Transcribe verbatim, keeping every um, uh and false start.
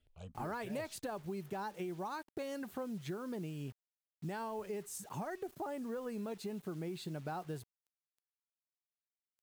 All right, guess. Next up, we've got a rock band from Germany. Now, it's hard to find really much information about this